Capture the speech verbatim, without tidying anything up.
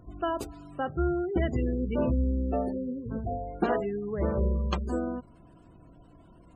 Bop, bop, boo, ya doo doo, ba doo way.